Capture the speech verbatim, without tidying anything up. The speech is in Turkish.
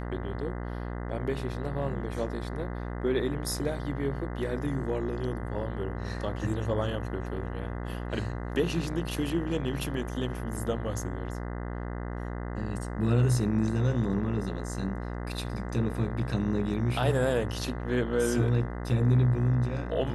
takip ediyordu. Ben beş yaşında falanım, beş altı yaşında. Böyle elimi silah gibi yapıp yerde yuvarlanıyordum falan böyle. Taklidini falan yapıyordum yani. Hani beş yaşındaki çocuğu bile ne biçim etkilemiş bir diziden bahsediyoruz. Evet. Bu arada senin izlemen normal o zaman. Sen küçüklükten ufak bir kanına girmiş. Aynen aynen. Küçük bir böyle. Sonra kendini bulunca...